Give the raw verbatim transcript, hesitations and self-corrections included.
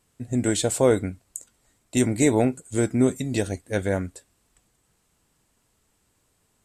hindurch erfolgen; die Umgebung wird nur indirekt erwärmt.